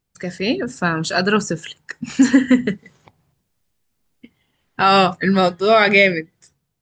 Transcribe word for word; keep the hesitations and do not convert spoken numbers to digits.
كافيه، فمش قادرة اوصفلك. اه، الموضوع جامد.